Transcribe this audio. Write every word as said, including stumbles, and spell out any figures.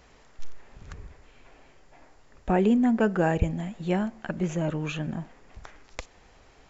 полина гагарина я обезоружена